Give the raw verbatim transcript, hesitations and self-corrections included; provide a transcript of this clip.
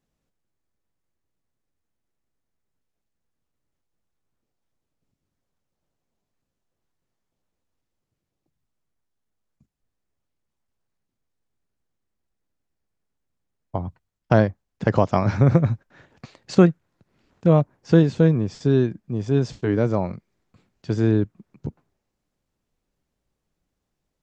哇，太太夸张了。所以对啊，所以所以你是你是属于那种就是